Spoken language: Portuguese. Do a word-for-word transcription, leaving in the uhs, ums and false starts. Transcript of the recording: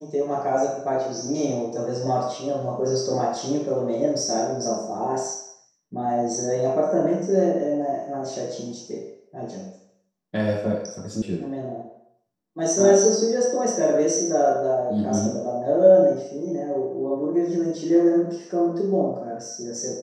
ter uma casa com pátiozinho, ou talvez uma hortinha, alguma coisa, uns tomatinhos pelo menos, sabe? Uns alfaces. Mas é, em apartamento é, é mais chatinho de ter, não adianta. É, faz, faz sentido. Não é não. Mas são essas sugestões, cara, ver se da, da uhum. casca da banana, enfim, né? O, o hambúrguer de lentilha eu lembro que fica muito bom, cara, se acertar